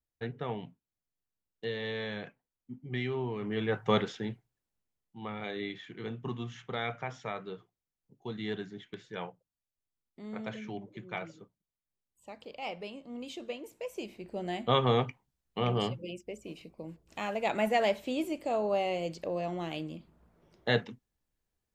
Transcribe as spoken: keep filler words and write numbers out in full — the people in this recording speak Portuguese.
Então, é meio, meio aleatório, assim, mas eu vendo produtos para caçada, colheiras em especial, para cachorro que Hum, caça. saquei. É, bem, um nicho bem específico, né? Aham, É um nicho aham. bem específico. Ah, legal. Mas ela é física ou é, de- ou é online? É,